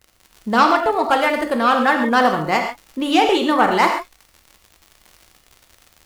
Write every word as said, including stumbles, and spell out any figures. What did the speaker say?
நான் மட்டும் உன் கல்யாணத்துக்கு நாலு நாள் முன்னால வந்தேன், நீ ஏன் இன்னும் வரல?